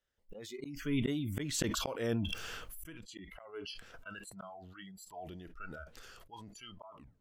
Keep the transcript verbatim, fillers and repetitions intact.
There's your E three D V six hot end fitted to your carriage, and it's now reinstalled in your printer. Wasn't too bad.